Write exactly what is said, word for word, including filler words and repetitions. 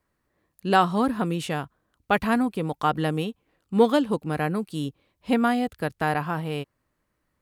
لاہور ہمیشہ پٹھانوں کے مقابلہ میں مغل حکمرانوں کی حمایت کرتا رہا ہے ۔